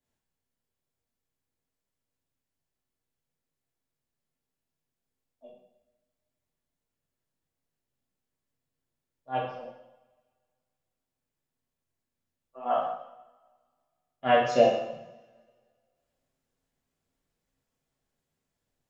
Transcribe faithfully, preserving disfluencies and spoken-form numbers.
अच्छा। हाँ। अच्छा।